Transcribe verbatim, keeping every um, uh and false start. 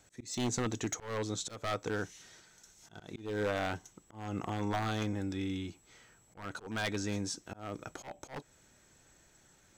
if you've seen some of the tutorials and stuff out there, uh, either uh, on online in the or in a couple magazines, uh, Paul, Paul